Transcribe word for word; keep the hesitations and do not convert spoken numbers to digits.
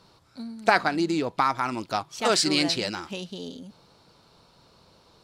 嗯，贷款利率有八趴那么高，二十年前呐、啊。嘿嘿。